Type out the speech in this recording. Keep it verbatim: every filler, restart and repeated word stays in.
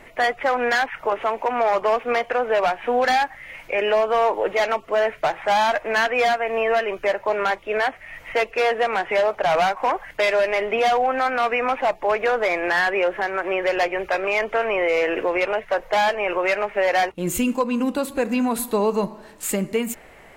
Está hecha un asco, son como dos metros de basura, el lodo ya no puedes pasar, nadie ha venido a limpiar con máquinas, sé que es demasiado trabajo, pero en el día uno no vimos apoyo de nadie, o sea, no, ni del ayuntamiento, ni del gobierno estatal, ni del gobierno federal. En cinco minutos perdimos todo. Sentencia.